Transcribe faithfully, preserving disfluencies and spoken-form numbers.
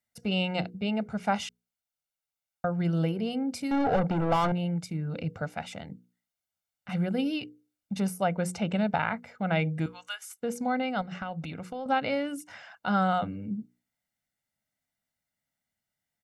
being being a professional or relating to or belonging to a profession. I really just like was taken aback when I Googled this this morning on how beautiful that is. Um,